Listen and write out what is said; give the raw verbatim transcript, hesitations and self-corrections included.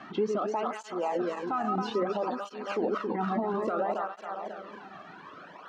这些小番茄放进去，然后一起煮，然后搅拌搅拌。